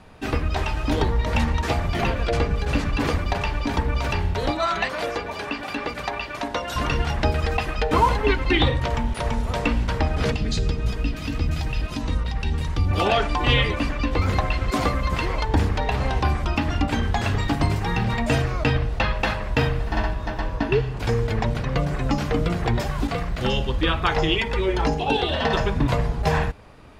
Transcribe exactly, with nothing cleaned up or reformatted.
Πω πω τι ατάξη λύθιο είναι αυτό.